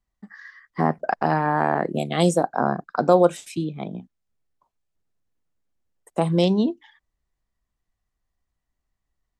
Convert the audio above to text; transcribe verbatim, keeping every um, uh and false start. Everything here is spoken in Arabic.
هبقى يعني عايزة أ- أدور فيها يعني. فاهماني؟